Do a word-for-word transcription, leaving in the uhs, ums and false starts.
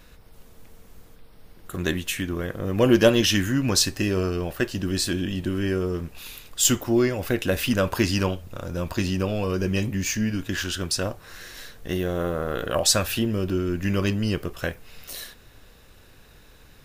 Comme d'habitude, ouais. Euh, moi, le dernier que j'ai vu, moi, c'était euh, en fait, il devait, se, il devait euh, secourir en fait la fille d'un président, d'un président euh, d'Amérique du Sud, quelque chose comme ça. Et euh, alors, c'est un film de, d'une heure et demie à peu près.